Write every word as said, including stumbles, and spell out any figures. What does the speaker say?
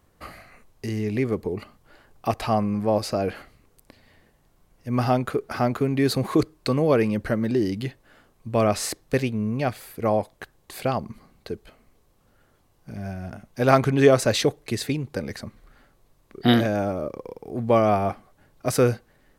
i Liverpool. Att han var så här, ja, men han, han kunde ju som sjuttonåring i Premier League bara springa rakt fram typ. Eh, eller han kunde göra så här tjockisfinten liksom. Mm. Eh, och bara, alltså